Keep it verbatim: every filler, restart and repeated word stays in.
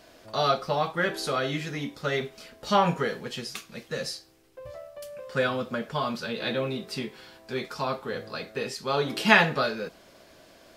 uh, claw grip, so I usually play palm grip, which is like this. Play on with my palms. I, I don't need to do a claw grip like this. Well, you can, but